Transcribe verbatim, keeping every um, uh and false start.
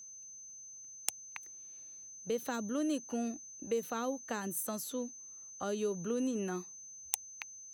Befa bluni kun befa ukan sansu oyo bluni na.